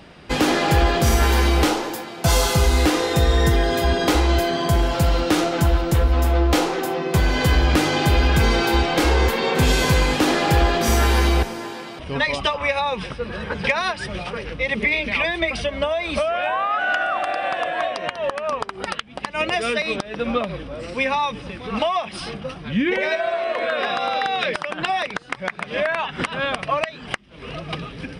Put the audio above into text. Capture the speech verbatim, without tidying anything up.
Next up we have Gasp. A B and crew, make some noise. And on this side we have Moss. Yeah! Make some noise. Yeah! Alright.